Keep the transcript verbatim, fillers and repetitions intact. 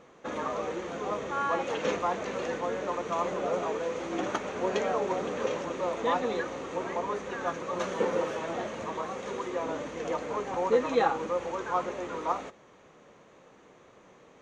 ശരിയാ.